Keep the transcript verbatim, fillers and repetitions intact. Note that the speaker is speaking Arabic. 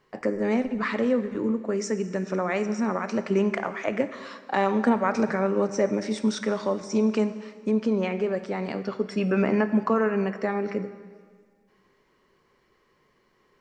الأكاديمية البحرية وبيقولوا كويسة جدا، فلو عايز مثلا ابعت لك لينك او حاجة آه، ممكن ابعت لك على الواتساب، مفيش مشكلة خالص. يمكن يمكن يعجبك يعني او تاخد فيه بما انك مقرر انك تعمل كده.